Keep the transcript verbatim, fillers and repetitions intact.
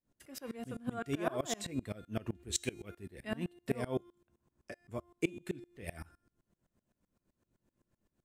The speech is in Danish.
som jeg sådan hedder. Det jeg også med. tænker, når du beskriver det der, ja, ikke? Det er jo, hvor enkelt det er.